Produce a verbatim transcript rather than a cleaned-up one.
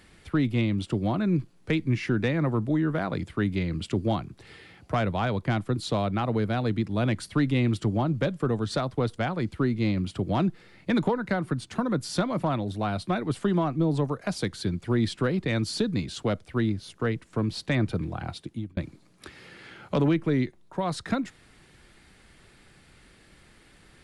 three games to one, and Peyton Jourdain over Boyer Valley, three games to one. Pride of Iowa Conference saw Nottoway Valley beat Lennox three games to one. Bedford over Southwest Valley three games to one. In the Corner Conference Tournament semifinals last night, it was Fremont Mills over Essex in three straight, and Sydney swept three straight from Stanton last evening. Oh, the weekly cross country.